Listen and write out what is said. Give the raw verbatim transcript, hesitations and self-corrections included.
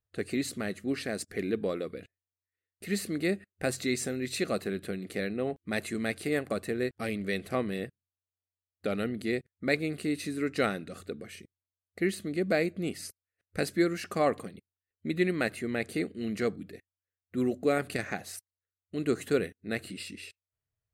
تا کریس مجبور شه از پله بالا بره. کریس میگه پس جیسون ریچی قاتل تونی کرن و متیو مکی هم قاتل آین ونتامه؟ دانا میگه مگه اینکه یه چیز رو جا انداخته باشی. کریس میگه بعید نیست. پس بیا روش کار کنیم. میدونیم متیو مکی اونجا بوده. دروغگو هم که هست. اون دکتره، نه کیشیش.